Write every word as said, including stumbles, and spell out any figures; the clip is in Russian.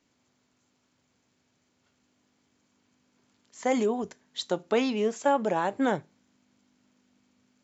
салют чтоб появился обратно